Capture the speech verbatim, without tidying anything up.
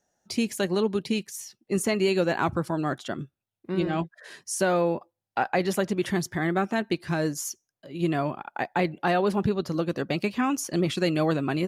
boutiques, like little boutiques in San Diego that outperform Nordstrom, mm. you know? So I, I just like to be transparent about that because, you know, I, I, I always want people to look at their bank accounts and make sure they know where the money